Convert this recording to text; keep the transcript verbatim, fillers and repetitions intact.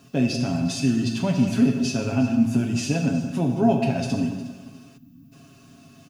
FaceTime Series twenty-three, episode one hundred thirty-seven, for broadcast on the